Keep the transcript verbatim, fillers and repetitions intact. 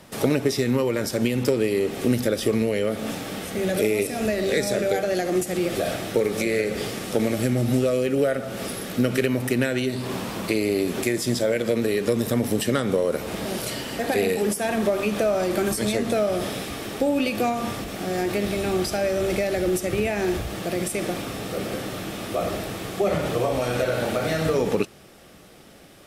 Como una especie de nuevo lanzamiento de una instalación nueva. Sí, la promoción eh, del nuevo exacto, lugar de la comisaría. Claro, porque como nos hemos mudado de lugar, no queremos que nadie eh, quede sin saber dónde, dónde estamos funcionando ahora. Es para eh, impulsar un poquito el conocimiento exacto. público, a aquel que no sabe dónde queda la comisaría, para que sepa. Bueno, bueno, lo vamos a estar acompañando por